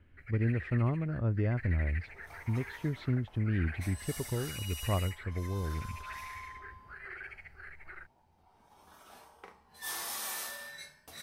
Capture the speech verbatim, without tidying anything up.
But in the phenomena of the Apennines, mixture seems to me to be typical of the products of a whirlwind.